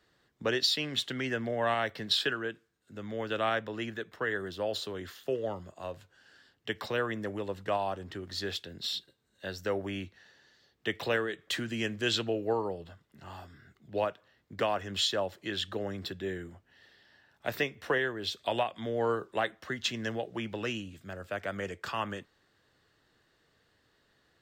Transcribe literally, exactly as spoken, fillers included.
But it seems to me the more I consider it, the more that I believe that prayer is also a form of declaring the will of God into existence, as though we declare it to the invisible world, um, what God himself is going to do. I think prayer is a lot more like preaching than what we believe. Matter of fact, I made a comment